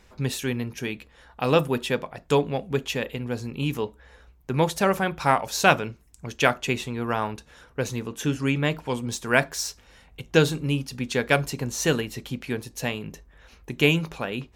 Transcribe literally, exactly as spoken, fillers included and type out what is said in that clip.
mystery and intrigue. I love Witcher, but I don't want Witcher in Resident Evil. The most terrifying part of seven was Jack chasing you around. Resident Evil two's remake was Mister X. It doesn't need to be gigantic and silly to keep you entertained. The gameplay